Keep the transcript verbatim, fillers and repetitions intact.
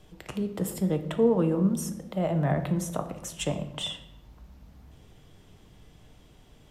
Mitglied des Direktoriums der American Stock Exchange.